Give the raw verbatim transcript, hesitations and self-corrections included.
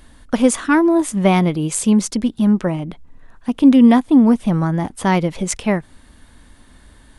But his harmless vanity seems to be inbred. I can do nothing with him on that side of his character.